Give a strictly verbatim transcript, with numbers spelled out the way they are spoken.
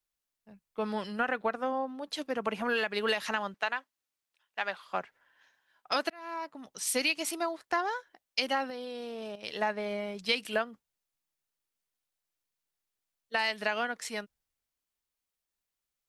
Como no recuerdo mucho, pero por ejemplo la película de Hannah Montana, la mejor. Otra como serie que sí me gustaba era de la de Jake Long, la del dragón occidental.